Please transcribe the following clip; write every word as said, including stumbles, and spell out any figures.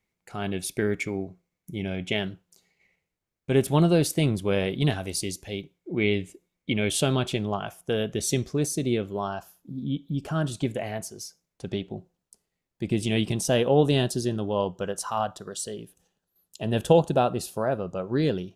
kind of spiritual, you know, gem. But it's one of those things where, you know how this is, Pete, with, you know, so much in life, the, the simplicity of life, you, you can't just give the answers to people because, you know, you can say all the answers in the world, but it's hard to receive. And they've talked about this forever, but really